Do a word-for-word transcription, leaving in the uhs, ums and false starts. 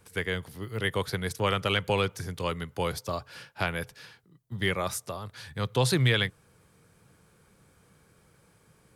tekee jonkun rikoksen, niin voidaan tälleen poliittisin toimin poistaa hänet virastaan. Ja on tosi mielenkiintoista.